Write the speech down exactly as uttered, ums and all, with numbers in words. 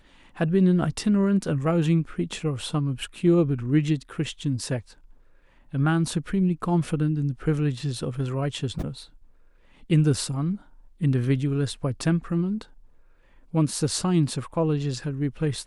had been an itinerant and rousing preacher of some obscure but rigid Christian sect, a man supremely confident in the privileges of his righteousness. In the Son, individualist by temperament, once the science of colleges had replaced